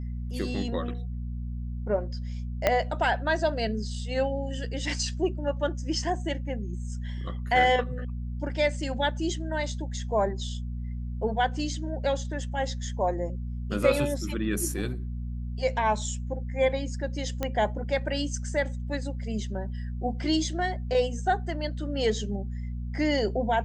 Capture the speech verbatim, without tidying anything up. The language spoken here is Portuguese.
Que e, eu concordo. Pronto. Uh, opa, mais ou menos, eu, eu já te explico o meu ponto de vista acerca disso. Okay. Um, porque é assim, o batismo não és tu que escolhes. O batismo é os teus pais que escolhem. Mas achas um que deveria ser? Acho, porque era isso que eu te ia explicar, porque é para isso que serve depois o crisma. O crisma é exatamente o mesmo que o batismo